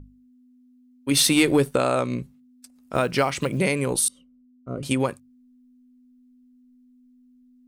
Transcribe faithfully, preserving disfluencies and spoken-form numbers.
We see it with um, uh, Josh McDaniels. Uh, he went